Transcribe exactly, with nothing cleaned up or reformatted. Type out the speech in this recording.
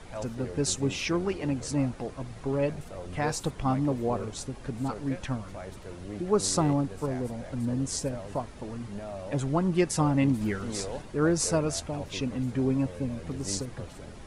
that this was surely an example of bread cast upon the waters that could not return. He was silent for a little and then said thoughtfully, "As one gets on in years, there is satisfaction in doing a thing for the sake of it.